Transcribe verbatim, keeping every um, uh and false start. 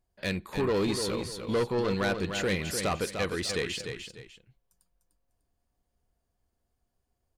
and Kuroiso, local and rapid trains stop at every station.